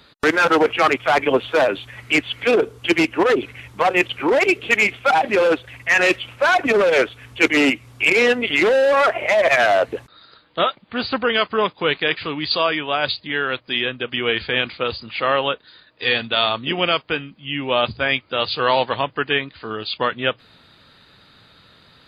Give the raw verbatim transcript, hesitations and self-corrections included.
Remember what Johnny Fabulous says. It's good to be great, but it's great to be fabulous, and it's fabulous to be in your head. Uh, just to bring up real quick, actually, we saw you last year at the N W A Fan Fest in Charlotte, and um, you went up and you uh, thanked uh, Sir Oliver Humperdinck for smarting you up.